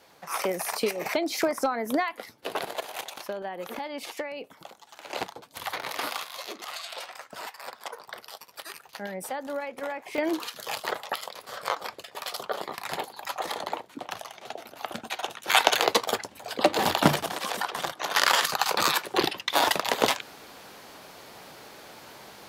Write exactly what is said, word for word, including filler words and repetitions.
His two pinch twists on his neck so that his head is straight. Turn his head the right direction.